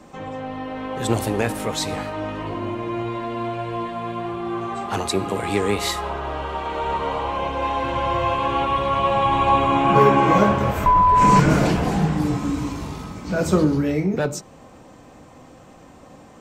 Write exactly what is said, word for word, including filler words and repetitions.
There's nothing left for us here. I don't even know where here is. Wait, what the f*** is that? That's a ring? That's...